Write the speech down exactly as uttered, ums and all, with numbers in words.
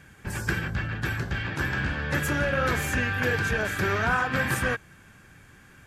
It's a little secret just for Robinson.